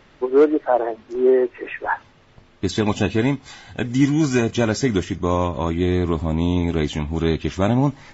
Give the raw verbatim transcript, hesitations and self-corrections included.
بزرگ فرهنگی کشور. بسیار متشکریم. دیروز جلسه داشتید با آقای روحانی رئیس جمهور کشورمون